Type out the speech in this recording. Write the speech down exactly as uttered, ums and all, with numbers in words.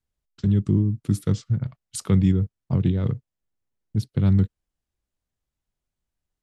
Sueño, tú, tú estás ah, escondido, abrigado, esperando